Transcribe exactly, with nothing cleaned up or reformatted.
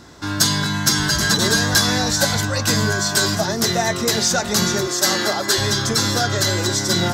Starts breaking loose, you'll find me back here sucking juice. I'll probably need two fucking ace tonight.